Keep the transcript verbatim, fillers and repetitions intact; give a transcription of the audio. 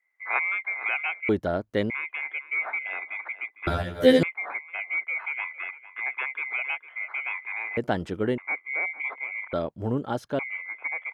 있다. 땐 तांचेकडेन म्हणून आजकाल